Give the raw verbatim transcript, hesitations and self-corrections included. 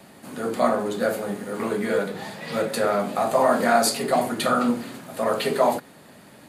Their punter was definitely really good. But uh, I thought our guys' kickoff return, I thought our kickoff